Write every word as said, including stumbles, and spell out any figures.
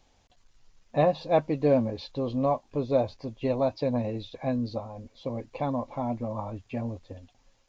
S. epidermis does not possess the gelatinase enzyme, so it cannot hydrolyze gelatin.